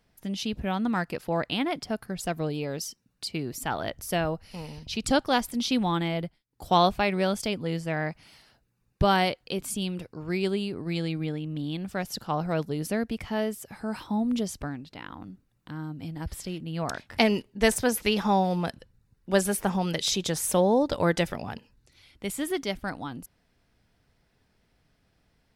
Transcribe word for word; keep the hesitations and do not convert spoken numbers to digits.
than she put on the market for, and it took her several years to sell it. So mm. she took less than she wanted, qualified real estate loser, but it seemed really, really, really mean for us to call her a loser because her home just burned down um, in upstate New York. And this was the home, was this the home that she just sold or a different one? This is a different one.